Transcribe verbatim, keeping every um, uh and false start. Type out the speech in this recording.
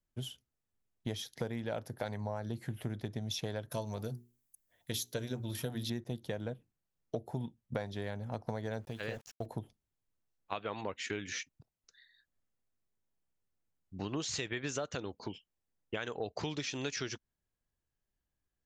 Yaşıtlarıyla artık hani mahalle kültürü dediğimiz şeyler kalmadı. Yaşıtlarıyla buluşabileceği tek yerler okul bence yani. Aklıma gelen tek yer Evet. okul. Abi ama bak şöyle düşün. Bunun sebebi zaten okul. Yani okul dışında çocuk